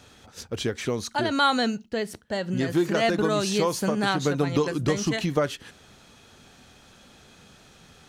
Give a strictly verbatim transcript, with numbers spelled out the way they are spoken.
Znaczy jak Śląsk... Ale mamy, to jest pewne, nie wygra srebro tego mistrzostwa, jest nasze, to się będą do, doszukiwać